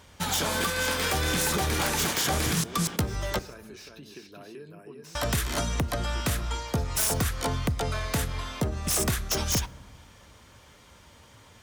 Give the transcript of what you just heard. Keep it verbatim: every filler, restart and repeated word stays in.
Seine Sticheleien und